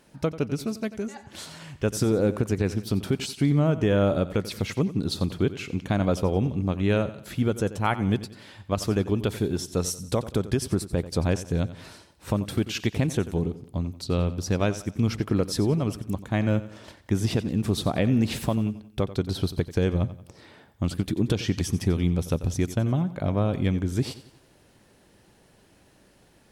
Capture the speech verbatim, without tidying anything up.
Doktor Disrespect ist. Ja. Dazu äh, kurz erklärt, es gibt so einen Twitch-Streamer, der äh, plötzlich verschwunden ist von Twitch und keiner weiß warum. Und Maria fiebert seit Tagen mit, was wohl der Grund dafür ist, dass Doktor Disrespect, so heißt der, von Twitch gecancelt wurde. Und äh, bisher weiß es, gibt nur Spekulationen, aber es gibt noch keine gesicherten Infos, vor allem nicht von Doktor Disrespect selber. Und es gibt die unterschiedlichsten Theorien, was da passiert sein mag, aber ihrem Gesicht